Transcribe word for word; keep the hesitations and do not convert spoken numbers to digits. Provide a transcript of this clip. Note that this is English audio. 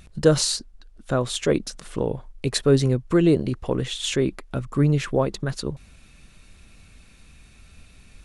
The dust fell straight to the floor, exposing a brilliantly polished streak of greenish-white metal.